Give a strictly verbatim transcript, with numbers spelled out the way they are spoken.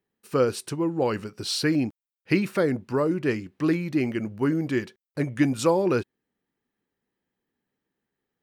first to arrive at the scene. He found Brody bleeding and wounded, and Gonzalez